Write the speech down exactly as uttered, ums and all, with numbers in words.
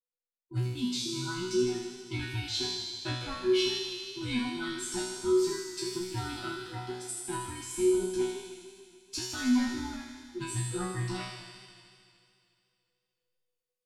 With each new idea, innovation, and partnership, we are one step closer to fulfilling our purpose every single day. To find out more, visit Go Day.